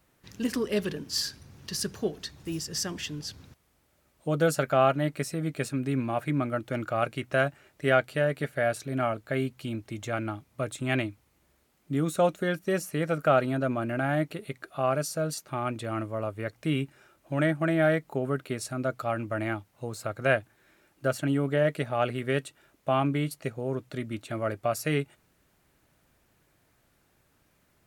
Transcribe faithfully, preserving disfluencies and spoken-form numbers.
Little evidence to support these assumptions. ਉਧਰ ਸਰਕਾਰ ਨੇ ਕਿਸੇ ਵੀ ਕਿਸਮ ਦੀ ਮਾਫ਼ੀ ਮੰਗਣ ਤੋਂ ਇਨਕਾਰ ਕੀਤਾ ਤੇ ਆਖਿਆ ਹੈ ਕਿ ਫੈਸਲੇ ਨਾਲ ਕਈ ਕੀਮਤੀ ਜਾਨਾਂ ਬਚੀਆਂ ਨੇ। ਨਿਊ ਸਾਊਥ ਵੇਲਜ਼ ਦੇ ਸਿਹਤ ਅਧਿਕਾਰੀਆਂ ਦਾ ਮੰਨਣਾ ਹੈ ਕਿ ਇੱਕ ਆਰ ਐਸ ਐਲ ਸਥਾਨ ਜਾਣ ਵਾਲਾ ਵਿਅਕਤੀ ਹੁਣੇ-ਹੁਣੇ ਆਏ ਕੋਵਿਡ ਕੇਸਾਂ ਦਾ ਕਾਰਨ ਬਣਿਆ ਹੋ ਸਕਦਾ ਹੈ। ਦੱਸਣਯੋਗ ਹੈ ਕਿ ਹਾਲ ਹੀ ਵਿੱਚ ਪਾਮ ਬੀਚ ਤੇ ਹੋਰ ਉੱਤਰੀ ਬੀਚਾਂ ਵਾਲੇ ਪਾਸੇ